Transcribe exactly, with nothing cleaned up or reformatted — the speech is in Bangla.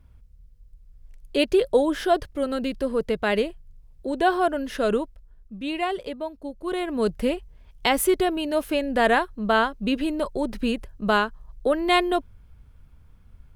এটি ঔষধ প্রণোদিত হতে পারে, উদাহরণস্বরূপ, বিড়াল এবং কুকুরের মধ্যে অ্যাসিটামিনোফেন দ্বারা বা বিভিন্ন উদ্ভিদ বা অন্যান্য